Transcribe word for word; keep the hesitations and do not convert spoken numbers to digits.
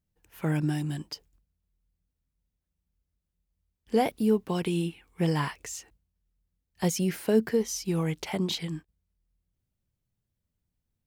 for a moment. Let your body relax as you focus your attention